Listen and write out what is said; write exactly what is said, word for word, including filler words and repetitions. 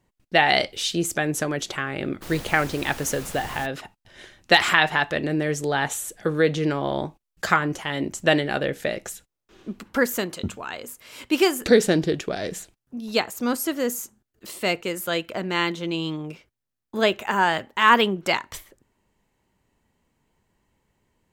that she spends so much time recounting episodes that have that have happened, and there's less original content than in other fics. Percentage-wise. Because... Percentage-wise. Yes, most of this fic is, like, imagining, like, uh, adding depth